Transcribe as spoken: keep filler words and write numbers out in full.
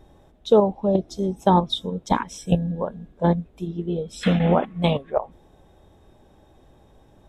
就会制造出假新闻跟低劣新闻内容。